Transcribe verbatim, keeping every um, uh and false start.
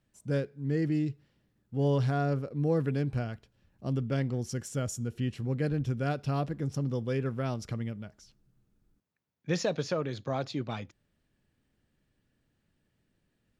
that maybe will have more of an impact on the Bengals' success in the future. We'll get into that topic and some of the later rounds coming up next. This episode is brought to you by